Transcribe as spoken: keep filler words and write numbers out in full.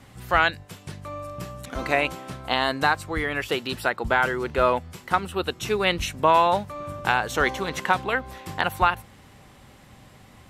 front, okay, and that's where your Interstate Deep Cycle battery would go. Comes with a two inch ball, uh, sorry, two inch coupler, and a flat